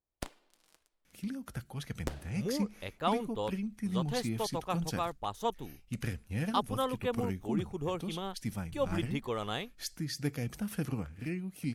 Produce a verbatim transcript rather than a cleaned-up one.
χίλια οκτακόσια πενήντα έξι, λίγο πριν τη δημοσίευση του κοντσέρτου. Η πρεμιέρα δόθηκε το προηγούμενο έτος στη Βαϊμάρη στις δεκαεπτά Φεβρουαρίου χίλια